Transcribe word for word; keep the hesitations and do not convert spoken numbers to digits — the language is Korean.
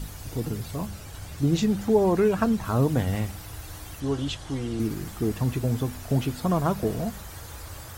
보도에서 민심 투어를 한 다음에 유월 이십구일 그 정치 공석 공식 선언하고